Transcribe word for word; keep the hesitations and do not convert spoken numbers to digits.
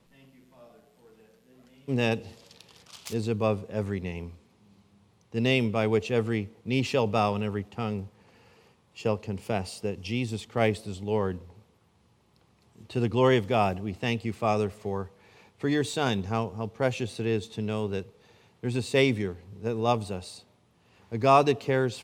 Thank you, Father, for the, the name that is above every name, the name by which every knee shall bow and every tongue shall confess that Jesus Christ is Lord. To the glory of God, we thank you, Father, for, for your Son, how, how precious it is to know that there's a Savior that loves us, a God that cares